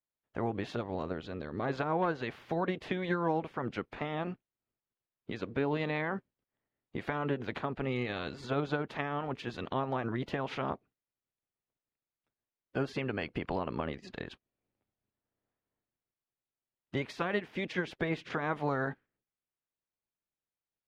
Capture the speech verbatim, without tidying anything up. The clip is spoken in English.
There will be several others in there. Maezawa is a forty-two-year-old from Japan. He's a billionaire. He founded the company uh, ZoZoTown, which is an online retail shop. Those seem to make people a lot of money these days. The excited future space traveler